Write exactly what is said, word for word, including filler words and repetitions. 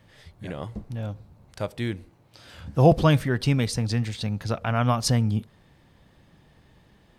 you yeah. know, yeah, tough dude. The whole playing for your teammates thing's interesting because, and I'm not saying you,